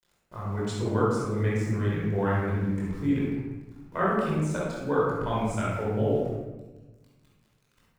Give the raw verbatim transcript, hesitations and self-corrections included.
on which the works of the masonry and boring had been completed, Barbicane set to work upon the central mold.